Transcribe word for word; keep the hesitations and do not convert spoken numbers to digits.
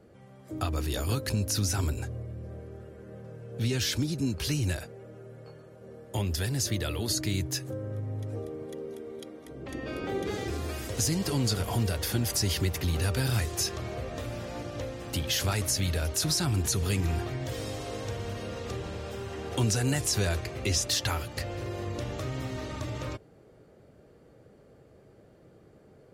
Aber wir rücken zusammen. Wir schmieden Pläne. Und wenn es wieder losgeht, sind unsere hundertfünfzig Mitglieder bereit, die Schweiz wieder zusammenzubringen. Unser Netzwerk ist stark.